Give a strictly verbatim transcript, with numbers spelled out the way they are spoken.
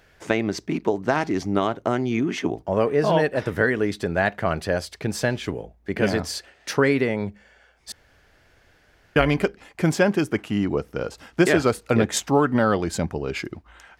famous people, that is not unusual. Although isn't oh. it, at the very least in that contest, consensual? Because yeah. it's trading... Yeah, I mean, co- consent is the key with this. This yeah. is a, an yeah. extraordinarily simple issue.